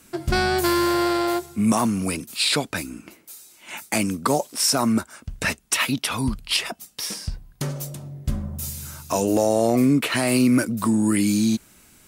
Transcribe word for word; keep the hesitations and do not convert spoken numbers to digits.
Mum went shopping and got some potato chips. Along came Green.